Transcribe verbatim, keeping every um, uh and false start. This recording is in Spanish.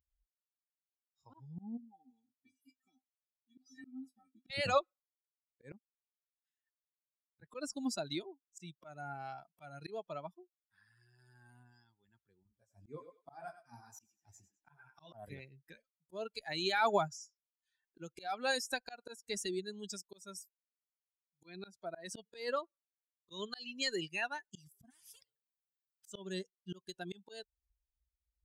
Pero, pero, ¿recuerdas cómo salió? Sí, para, para arriba o para abajo. Ah, buena pregunta. Salió para así, así. Ah, ok. Porque ahí aguas. Lo que habla esta carta es que se vienen muchas cosas buenas para eso, pero con una línea delgada y frágil sobre lo que también puede